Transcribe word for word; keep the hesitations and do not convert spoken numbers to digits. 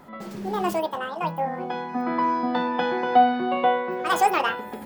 ಇನ್ನೇನೋ ಶೋಗೆ ತಲ್ಲ ಎಲ್ಲ ಆಯ್ತು. ಅಲ್ಲ ಶೋಸ್ ನೋಡ